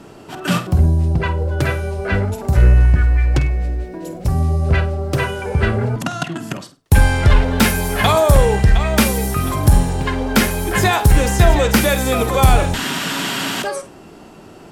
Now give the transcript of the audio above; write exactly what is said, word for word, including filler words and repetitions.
Better than the bottom.